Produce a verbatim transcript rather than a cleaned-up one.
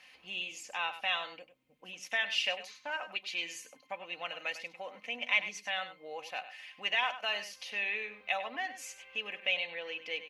He's uh, found he's found shelter, which is probably one of the most important things, and he's found water. Without those two elements, he would have been in really deep